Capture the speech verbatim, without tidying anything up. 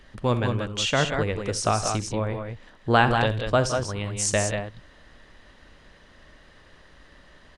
The woman looked sharply at the saucy boy, laughed unpleasantly, and said,